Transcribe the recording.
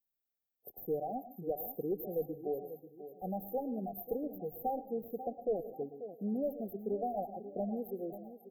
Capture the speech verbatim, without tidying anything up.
Вчера я встретила любовь. Она шла мне навстречу, шаркающей походкой, нежно закрывая от пронизывающих